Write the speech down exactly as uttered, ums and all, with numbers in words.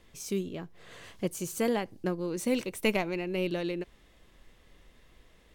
süüa. Et siis selle nagu selgeks tegemine neil oli